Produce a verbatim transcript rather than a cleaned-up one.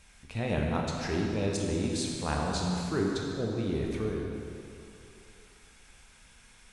The Keo nut tree bears leaves, flowers and fruit all the year through.